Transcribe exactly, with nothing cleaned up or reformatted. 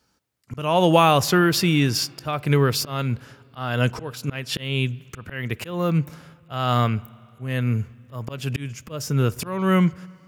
But all the while, Cersei is talking to her son uh, and uncorks Nightshade, preparing to kill him. Um, when a bunch of dudes bust into the throne room,